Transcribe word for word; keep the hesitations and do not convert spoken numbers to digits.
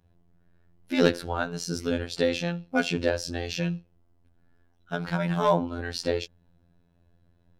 Felix one, this is Lunar Station. What's your destination? I'm coming home, Lunar Station.